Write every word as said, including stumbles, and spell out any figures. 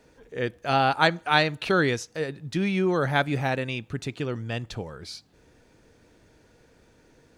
It, uh, I'm I am curious. Uh, do you or have you had any particular mentors?